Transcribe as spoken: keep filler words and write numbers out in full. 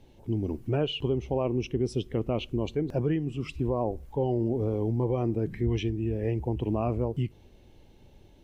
número um. Mas podemos falar nos cabeças de cartaz que nós temos. Abrimos o festival com uh, uma banda que hoje em dia é incontornável e